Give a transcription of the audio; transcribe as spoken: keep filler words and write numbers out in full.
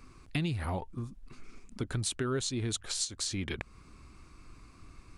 Anyhow, the conspiracy has succeeded.